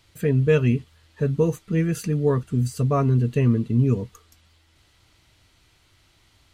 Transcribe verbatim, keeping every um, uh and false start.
and Berry had both previously worked with Saban Entertainment in Europe.